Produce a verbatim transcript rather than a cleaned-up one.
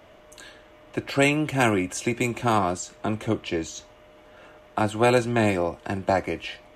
The train carried sleeping cars and coaches, as well as mail and baggage.